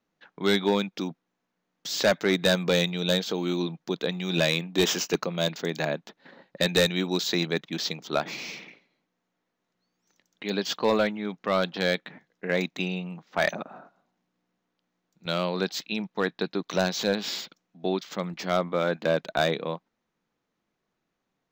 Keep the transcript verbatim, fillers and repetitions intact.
we're going to separate them by a new line. So we will put a new line. This is the command for that. And then we will save it using Flush. Okay, let's call our new project writing file. Now let's import the two classes, both from java dot i o.